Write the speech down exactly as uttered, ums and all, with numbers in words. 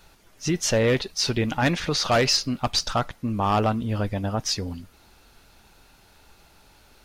Sie zählt zu den einflussreichsten abstrakten Malern ihrer Generation.